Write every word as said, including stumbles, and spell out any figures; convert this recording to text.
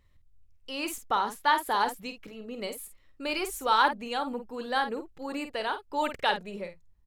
ਇਸ ਪਾਸਤਾ ਸਾਸ ਦੀ ਕ੍ਰੀਮੀਨੈੱਸ ਮੇਰੇ ਸੁਆਦ ਦੀਆਂ ਮੁਕੁਲਾਂ ਨੂੰ ਪੂਰੀ ਤਰ੍ਹਾਂ ਕੋਟ ਕਰਦੀ ਹੈ।